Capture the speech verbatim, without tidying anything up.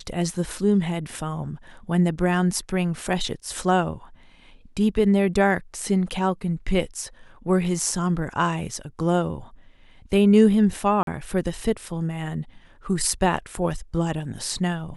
as the flumehead foam when the brown spring freshets flow. Deep in their dark sincalcon pits were his sombre eyes aglow. They knew him far for the fitful man who spat forth blood on the snow.